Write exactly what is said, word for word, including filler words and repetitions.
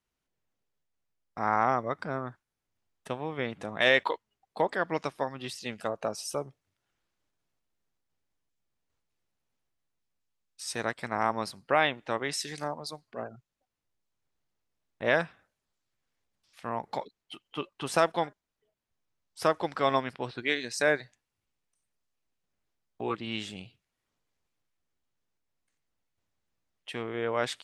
Ah, bacana. Então vou ver então. É, qual, qual que é a plataforma de streaming que ela tá, você sabe? Será que é na Amazon Prime? Talvez seja na Amazon Prime. É? From- co- tu, tu, tu sabe como, sabe como que é o nome em português da série? Origem. Deixa eu ver, eu acho